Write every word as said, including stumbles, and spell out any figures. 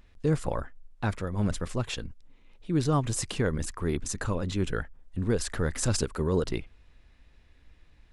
Therefore, after a moment's reflection, he resolved to secure Miss Greeb as a coadjutor and risk her excessive garrulity.